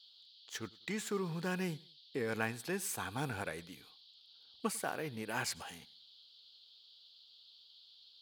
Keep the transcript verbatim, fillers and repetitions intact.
छुट्टी सुरु हुँदा नै एयरलाइन्सले सामान हराइदियो। म साह्रै निराश भएँ।